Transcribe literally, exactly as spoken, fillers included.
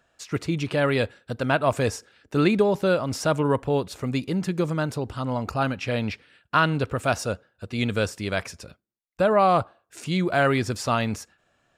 Strategic Area at the Met Office, the lead author on several reports from the Intergovernmental Panel on Climate Change, and a professor at the University of Exeter. There are few areas of science